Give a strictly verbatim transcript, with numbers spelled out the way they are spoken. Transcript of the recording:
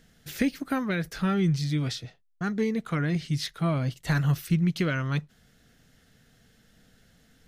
فکر میکنم برای تو هم اینجوری باشه. من بین کارهای هیچکاک تنها فیلمی که برای من